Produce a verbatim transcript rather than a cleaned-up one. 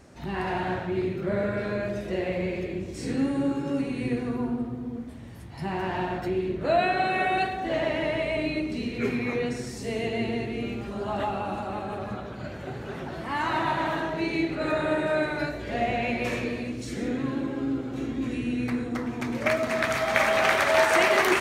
Happy birthday to you. Happy birthday, dear City Club. Happy birthday to you.